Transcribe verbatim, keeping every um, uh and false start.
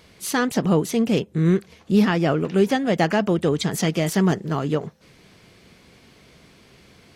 三十號星期五，以下由陸女珍為大家報道詳細嘅新聞內容。